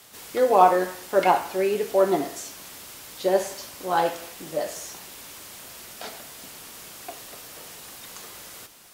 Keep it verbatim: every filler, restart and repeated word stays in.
your water for about three to four minutes, just like this.